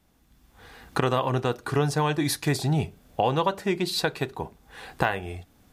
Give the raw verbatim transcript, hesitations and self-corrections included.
그러다 어느덧 그런 생활도 익숙해지니 언어가 트이기 시작했고 다행히